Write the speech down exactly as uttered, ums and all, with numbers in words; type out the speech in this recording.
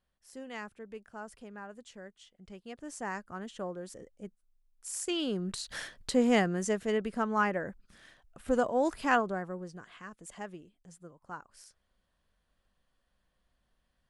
Soon after, Big Klaus came out of the church, and taking up the sack on his shoulders, it, it seemed to him as if it had become lighter, for the old cattle driver was not half as heavy as Little Klaus.